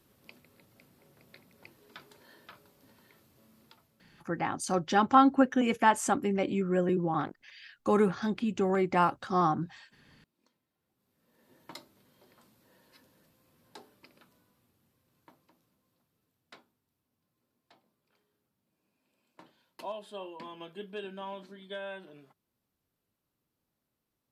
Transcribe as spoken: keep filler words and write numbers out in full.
down. So jump on quickly if that's something that you really want. Go to hunky dory dot com. Also, um, a good bit of knowledge for you guys, and